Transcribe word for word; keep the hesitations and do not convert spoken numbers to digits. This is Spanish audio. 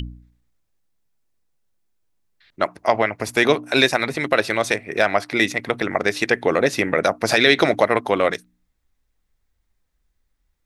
No, ah, bueno, pues te digo, el de Sanar sí me pareció, no sé, y además que le dicen creo que el mar de siete colores, y en verdad, pues ahí le vi como cuatro colores.